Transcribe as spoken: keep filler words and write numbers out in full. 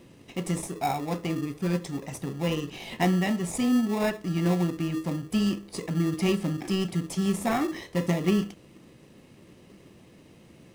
It is uh, what they refer to as the way. And then the same word, you know, will be from D, to, mutate from D to T sound, the darik.